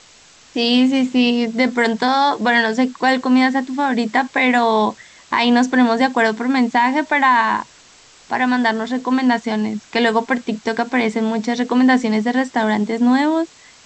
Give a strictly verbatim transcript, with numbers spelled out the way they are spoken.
Sí, sí, sí, de pronto, bueno, no sé cuál comida sea tu favorita, pero ahí nos ponemos de acuerdo por mensaje para, para mandarnos recomendaciones, que luego por TikTok aparecen muchas recomendaciones de restaurantes nuevos